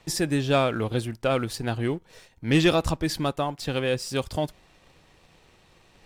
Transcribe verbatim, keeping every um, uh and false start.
C'est déjà le résultat, le scénario. Mais j'ai rattrapé ce matin, petit réveil à six heures trente.